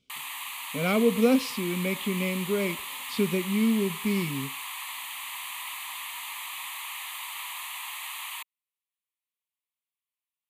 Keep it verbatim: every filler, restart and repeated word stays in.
And I will bless you and make your name great, so that you will be